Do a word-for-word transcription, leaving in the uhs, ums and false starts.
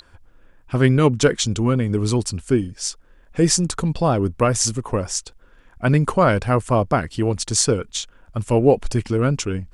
having no objection to earning the resultant fees, hastened to comply with Bryce's request and inquired how far back he wanted to search and for what particular entry.